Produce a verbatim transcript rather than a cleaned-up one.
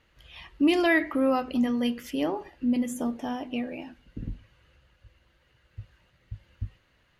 Miller grew up in the Lakeville, Minnesota area.